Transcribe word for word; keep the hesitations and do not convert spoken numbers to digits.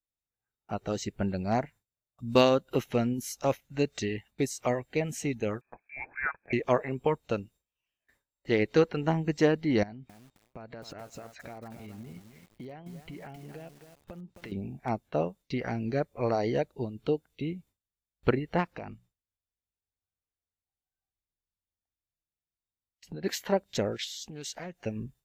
atau si pendengar about events of the day which are considered are important, yaitu tentang kejadian pada saat-saat sekarang ini yang dianggap penting atau dianggap layak untuk diberitakan. Generic structures news item